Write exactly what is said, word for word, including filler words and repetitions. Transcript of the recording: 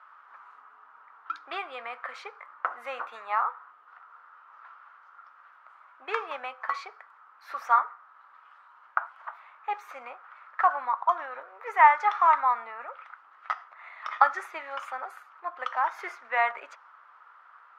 bir yemek kaşık zeytinyağı, bir yemek kaşık susam. Hepsini kabıma alıyorum. Güzelce harmanlıyorum. Acı seviyorsanız mutlaka süs biber de iç.